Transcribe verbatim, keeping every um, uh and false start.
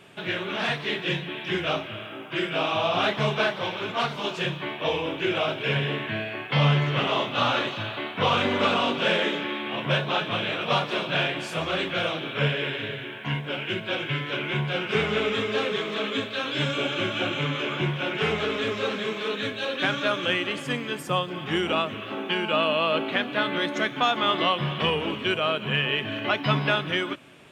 Do-da, do-da, I go back home with a pocket full of tin. Oh, do-da day. Going to run all night, going to run all day. I'll bet my money on a bobtail nag. Somebody bet on the bay. Camptown ladies sing this song. Do-da, do-da. Camptown racetrack five mile long. Oh, do-da day. I come down here with